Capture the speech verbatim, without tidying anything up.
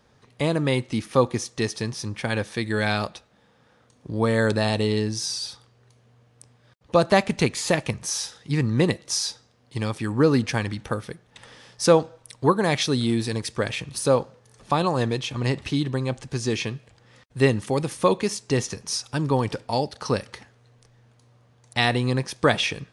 animate the focus distance and try to figure out where that is. But that could take seconds, even minutes, you know, if you're really trying to be perfect. So we're going to actually use an expression. So final image, I'm going to hit P to bring up the position. Then for the focus distance, I'm going to Alt-click, adding an expression.